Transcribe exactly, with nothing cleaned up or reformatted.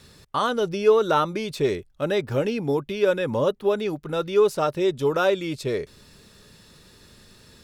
આ નદીઓ લાંબી છે અને ઘણી મોટી અને મહત્ત્વની ઉપનદીઓ સાથે જોડાયેલી છે.